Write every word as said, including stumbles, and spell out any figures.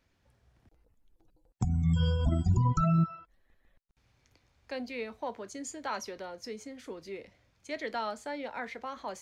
根据霍普金斯大学的最新数据，截止到三月二十八号。